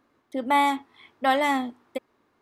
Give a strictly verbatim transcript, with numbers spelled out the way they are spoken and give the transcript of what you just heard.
Thứ ba, đó là